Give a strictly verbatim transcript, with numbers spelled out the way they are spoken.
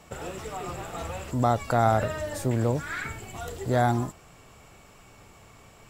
bakar sulo yang